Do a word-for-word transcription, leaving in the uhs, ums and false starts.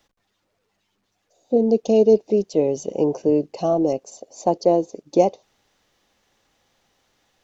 Syndicated features include comics such as Get